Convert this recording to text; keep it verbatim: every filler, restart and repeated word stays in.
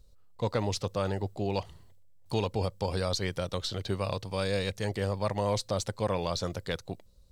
kokemusta tai niinku kuulo, kuulopuhepohjaa siitä, että onko se nyt hyvä auto vai ei. Et jenkin varmaan ostaa sitä Corollaa sen takia, että kun